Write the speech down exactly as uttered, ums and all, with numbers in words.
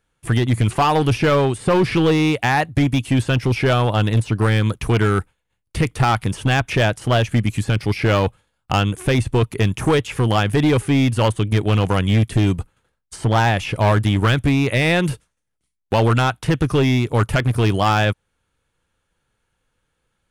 Forget you can follow the show socially at B B Q Central Show on Instagram, Twitter, TikTok, and Snapchat slash B B Q Central Show on Facebook and Twitch for live video feeds. Also get one over on YouTube slash R D Rempe. And while we're not typically or technically live